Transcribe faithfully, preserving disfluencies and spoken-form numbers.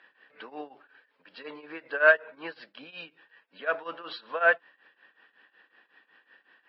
Ту, где не видать низги, я буду звать